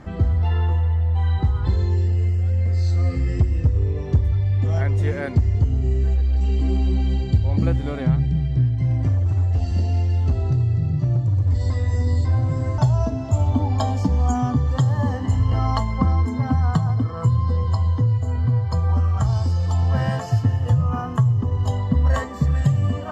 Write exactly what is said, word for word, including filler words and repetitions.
N C N komplit lur ya.